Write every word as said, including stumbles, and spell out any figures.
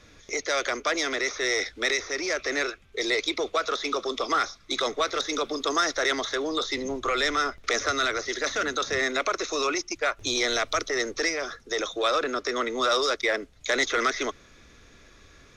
Esta campaña merece, merecería tener el equipo cuatro o cinco puntos más. Y con cuatro o cinco puntos más estaríamos segundos sin ningún problema pensando en la clasificación. Entonces, en la parte futbolística y en la parte de entrega de los jugadores no tengo ninguna duda que han, que han hecho el máximo.